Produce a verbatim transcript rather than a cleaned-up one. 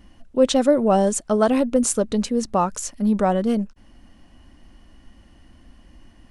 Whichever it was, a letter had been slipped into his box, and he brought it in.